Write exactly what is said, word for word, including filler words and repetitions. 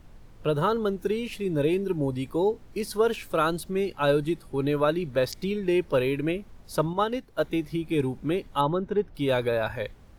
प्रधानमंत्री श्री नरेंद्र मोदी को इस वर्ष फ्रांस में आयोजित होने वाली बैस्टिल डे परेड में सम्मानित अतिथि के रूप में आमंत्रित किया गया है।